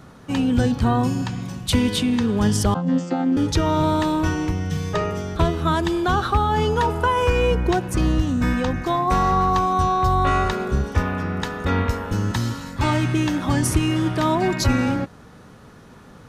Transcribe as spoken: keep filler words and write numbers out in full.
里頭處處還喪心裝，看看那海鷗飛過自由港，海邊看小島轉。